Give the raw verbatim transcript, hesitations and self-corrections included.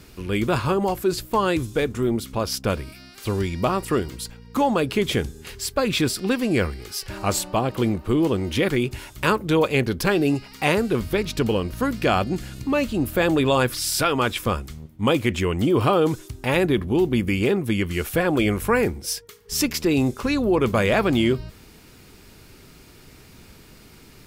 Lever Home offers five bedrooms plus study, three bathrooms, gourmet kitchen, spacious living areas, a sparkling pool and jetty, outdoor entertaining, and a vegetable and fruit garden, making family life so much fun. Make it your new home, and it will be the envy of your family and friends. sixteen Clearwater Bay Avenue,